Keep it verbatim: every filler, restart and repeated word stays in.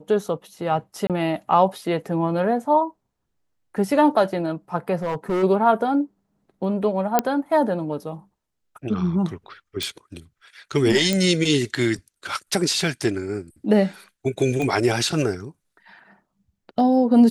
어쩔 수 없이 아침에 아홉 시에 등원을 해서 그 시간까지는 밖에서 교육을 하든 운동을 하든 해야 되는 거죠. 아, 그렇군요. 그러시군요. 그럼 A님이 그 학창 시절 때는 네. 공- 공부 많이 하셨나요? 어, 근데